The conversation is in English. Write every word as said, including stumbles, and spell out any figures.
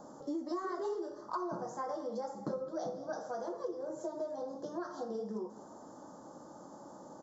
Yeah, then you, all of a sudden you just don't do any work for them, you don't send them anything, what can they do?